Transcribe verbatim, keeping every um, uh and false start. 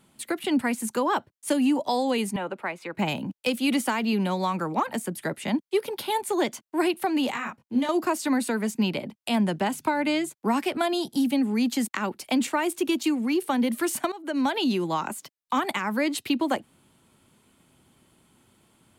subscription prices go up, so you always know the price you're paying. If you decide you no longer want a subscription, you can cancel it right from the app. No customer service needed. And the best part is, Rocket Money even reaches out and tries to get you refunded for some of the money you lost. On average, people that